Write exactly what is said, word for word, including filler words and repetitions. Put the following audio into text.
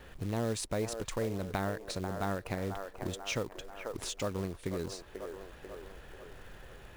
The narrow space between the barracks and the barricade was choked with struggling figures.